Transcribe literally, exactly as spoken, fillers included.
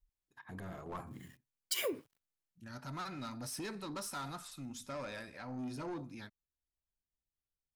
حاجة وهم يعني. يعني اتمنى بس يفضل بس على نفس المستوى يعني، او يزود يعني.